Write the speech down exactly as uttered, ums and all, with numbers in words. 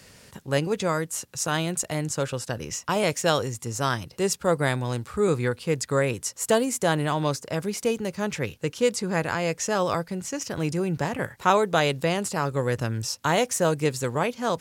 language arts, science, and social studies. I X L is designed. This program will improve your kids' grades. Studies done in almost every state in the country. The kids who had I X L are consistently doing better. Powered by advanced algorithms, I X L gives the right help